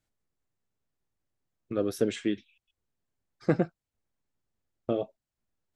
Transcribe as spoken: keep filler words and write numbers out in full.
لا بس مش فيل. اه.